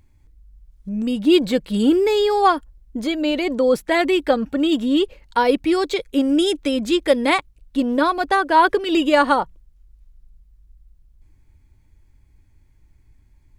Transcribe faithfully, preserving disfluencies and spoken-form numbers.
मिगी जकीन नेईं होआ जे मेरे दोस्तै दी कंपनी गी आईपीओ च इन्नी तेजी कन्नै किन्ना मता गाह्क मिली गेआ हा।